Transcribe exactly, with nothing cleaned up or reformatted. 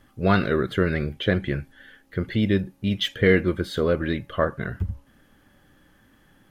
one a returning champion, competed each paired with a celebrity partner.